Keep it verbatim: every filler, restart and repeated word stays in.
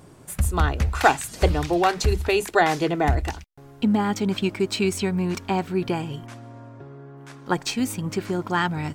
Smile. Crest, the number one toothpaste brand in America. Imagine if you could choose your mood every day. Like choosing to feel glamorous